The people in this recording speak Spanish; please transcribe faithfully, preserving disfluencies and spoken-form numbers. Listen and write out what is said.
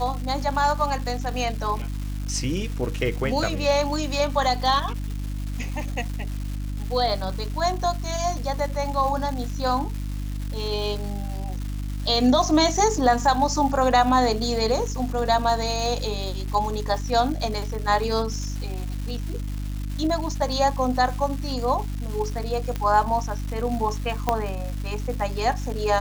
Me has llamado con el pensamiento. Sí, ¿por qué? Cuéntame. Muy bien, muy bien por acá. Bueno, te cuento que ya te tengo una misión. Eh, en dos meses lanzamos un programa de líderes, un programa de eh, comunicación en escenarios eh, de crisis. Y me gustaría contar contigo, me gustaría que podamos hacer un bosquejo de, de este taller. Sería